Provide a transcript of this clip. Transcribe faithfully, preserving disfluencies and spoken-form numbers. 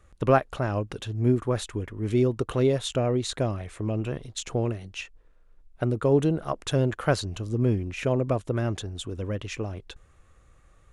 The black cloud that had moved westward revealed the clear, starry sky from under its torn edge, and the golden upturned crescent of the moon shone above the mountains with a reddish light.